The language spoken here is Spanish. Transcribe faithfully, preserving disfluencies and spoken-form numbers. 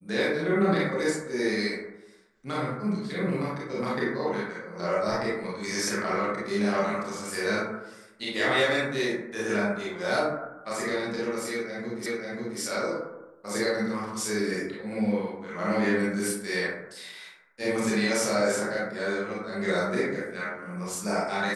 Debe tener una mejor, este, una mejor conducción, ¿no? Más que todo, más que el cobre, pero la verdad que, como tú dices, el valor que tiene ahora nuestra sociedad y que obviamente desde la antigüedad, básicamente el oro ha sido tan cotizado, tan cotizado, básicamente no sé cómo, hermano, obviamente, este, hemos tenido esa, esa cantidad de oro tan grande que al final nos la han